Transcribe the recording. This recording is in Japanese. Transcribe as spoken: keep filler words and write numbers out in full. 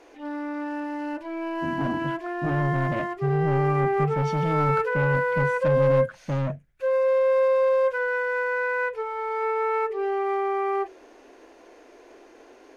差しじゃなくて、テッサじゃなくて、